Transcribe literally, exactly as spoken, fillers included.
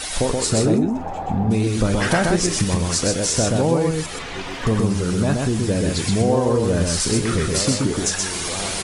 Pork salut, made by Trappist monks at Savoy, from their method that is more or less a trade secret.